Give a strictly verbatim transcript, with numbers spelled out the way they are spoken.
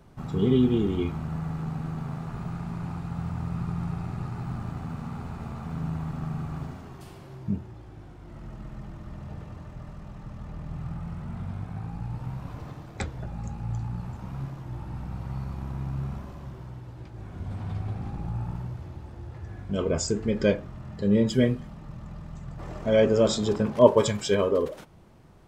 Really, really. Dobra, sypmy te, ten jęczmień. A ja idę zobaczyć, gdzie ten... O, pociąg przyjechał, dobra.